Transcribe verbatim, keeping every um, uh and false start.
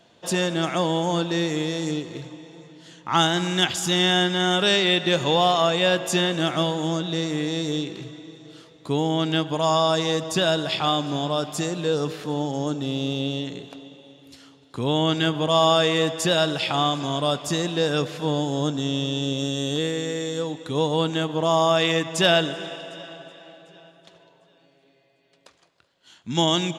تنعولي عن حسين اريد هواية تنعولي كون براية الحمرة تلفوني كون براية الحمرة تلفوني وكون براية ال من